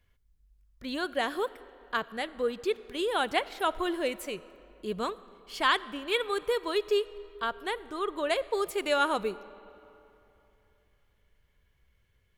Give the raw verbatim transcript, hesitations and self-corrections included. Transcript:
প্রিয় গ্রাহক! আপনার বইটির প্রি অর্ডার সফল হয়েছে এবং সাত দিনের মধ্যে বইটি আপনার দোরগোড়ায় পৌঁছে দেওয়া হবে।